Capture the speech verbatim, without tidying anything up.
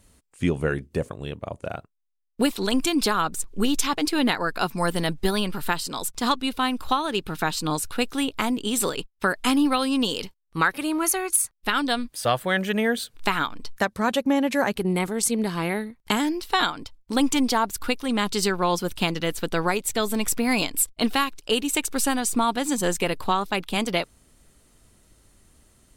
feel very differently about that. With LinkedIn Jobs, we tap into a network of more than a billion professionals to help you find quality professionals quickly and easily for any role you need. Marketing wizards? Found them. Software engineers? Found. That project manager I could never seem to hire? And found. LinkedIn Jobs quickly matches your roles with candidates with the right skills and experience. In fact, eighty-six percent of small businesses get a qualified candidate